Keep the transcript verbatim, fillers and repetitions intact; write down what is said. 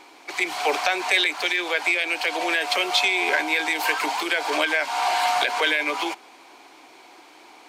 Importante en la historia educativa de nuestra comuna de Chonchi a nivel de infraestructura, como es la, la escuela de Notú.